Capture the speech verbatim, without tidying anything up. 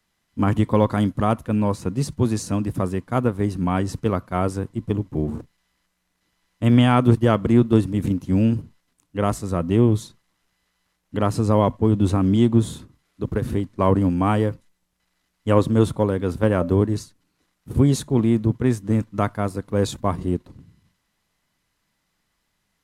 mas de colocar em prática nossa disposição de fazer cada vez mais pela casa e pelo povo. Em meados de abril de dois mil e vinte e um, graças a Deus, graças ao apoio dos amigos, do prefeito Laurinho Maia e aos meus colegas vereadores, fui escolhido o presidente da Casa Clécio Barreto.